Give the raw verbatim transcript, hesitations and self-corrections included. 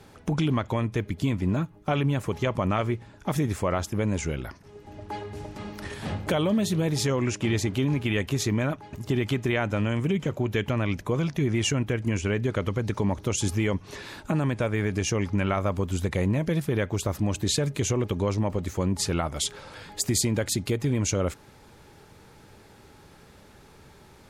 που κλιμακώνεται επικίνδυνα, άλλη μια φωτιά που ανάβει αυτή τη φορά στη Βενεζουέλα. Καλό μεσημέρι σε όλους, κυρίες και κύριοι. Είναι Κυριακή σήμερα, Κυριακή τριάντα Νοεμβρίου, και ακούτε το αναλυτικό δελτίο ειδήσεων Tert News Radio εκατόν πέντε κόμμα οκτώ στις δύο. Αναμεταδίδεται σε όλη την Ελλάδα από τους δεκαεννέα περιφερειακούς σταθμούς της ΕΡΤ και σε όλο τον κόσμο από τη Φωνή της Ελλάδας. Στη σύνταξη και τη δημοσιογραφία